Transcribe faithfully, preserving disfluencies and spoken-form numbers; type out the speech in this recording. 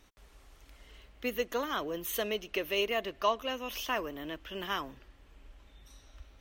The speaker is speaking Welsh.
Bydd y glaw yn symud i gyfeiriad y gogledd orllewin yn y prynhawn.